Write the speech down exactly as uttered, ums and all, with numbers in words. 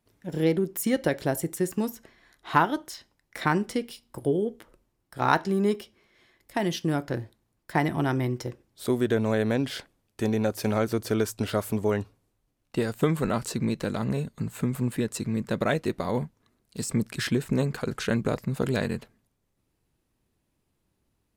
Reduzierter Klassizismus, hart, kantig, grob, geradlinig, keine Schnörkel, keine Ornamente. So wie der neue Mensch, den die Nationalsozialisten schaffen wollen. Der fünfundachtzig Meter lange und fünfundvierzig Meter breite Bau ist mit geschliffenen Kalksteinplatten verkleidet.